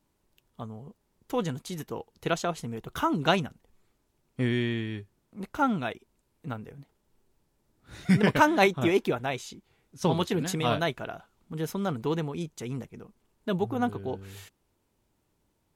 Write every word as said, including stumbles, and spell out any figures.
あの当時の地図と照らし合わせてみると関外なんだよ。へえ。で関外なんだよね。でも関外っていう駅はないし、はい、まあ、もちろん地名はないから、はい、もちろんそんなのどうでもいいっちゃいいんだけど、でも僕はなんかこう